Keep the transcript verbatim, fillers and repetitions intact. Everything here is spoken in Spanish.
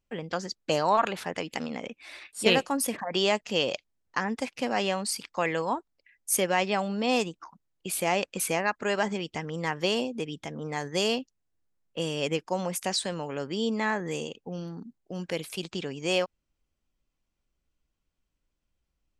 entonces peor le falta vitamina D. Yo le Sí, aconsejaría que antes que vaya a un psicólogo, se vaya a un médico y se, ha- se haga pruebas de vitamina B, de vitamina D, eh, de cómo está su hemoglobina, de un, un perfil tiroideo.